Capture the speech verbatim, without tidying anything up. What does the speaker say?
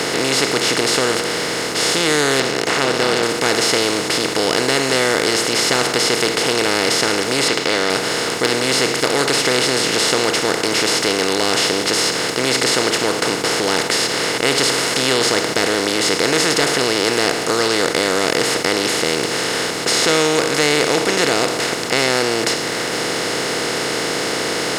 music which you can sort of hear how done by the same people. And then there is the South Pacific King and I Sound of Music era, where the music, the orchestrations are just so much more interesting and lush, and just the music is so much more complex, and it just feels like better music. And this is definitely in that earlier era, if anything. So they opened it up, and